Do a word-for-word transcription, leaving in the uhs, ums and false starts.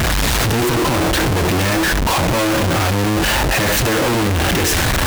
We forgot that lead, copper and iron have their own risk.